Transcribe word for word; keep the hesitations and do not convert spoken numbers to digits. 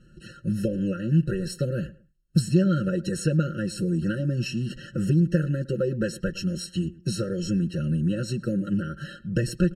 V online priestore vzdelávajte seba aj svojich najmenších v internetovej bezpečnosti s rozumiteľným jazykom na bezpeč...